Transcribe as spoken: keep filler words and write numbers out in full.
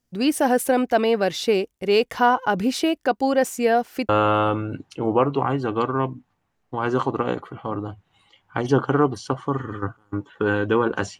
द्विसहस्रं तमे वर्षे रेखा अभिषेक कपूरस्य في آم، وبرضو عايز أجرب وعايز أخد رأيك في الحوار ده. عايز أجرب السفر في دول آسيا.